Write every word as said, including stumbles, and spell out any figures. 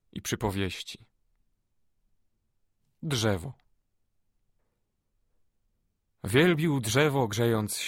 i przypowieści. Drzewo. Wielbił drzewo, grzejąc